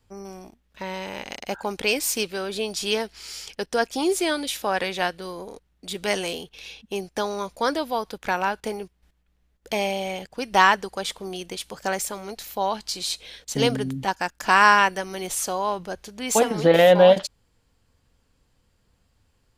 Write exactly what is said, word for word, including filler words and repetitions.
Hum, é, é compreensível. Hoje em dia, eu tô há quinze anos fora já do, de Belém. Então, quando eu volto para lá, eu tenho é, cuidado com as comidas, porque elas são muito fortes. Você lembra do Sim. tacacá, da maniçoba? Tudo isso é Pois muito é, né? forte.